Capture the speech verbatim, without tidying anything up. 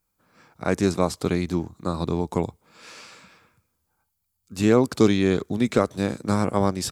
Aj tie z vás, ktoré idú náhodou okolo. Diel, ktorý je unikátne nahrávaný